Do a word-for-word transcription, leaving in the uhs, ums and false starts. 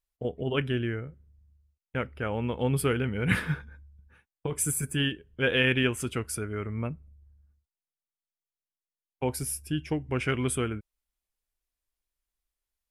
O, o da geliyor. Yok ya, onu, onu söylemiyorum. Toxicity ve Aerials'ı çok seviyorum ben. Toxicity'yi çok başarılı söyledi.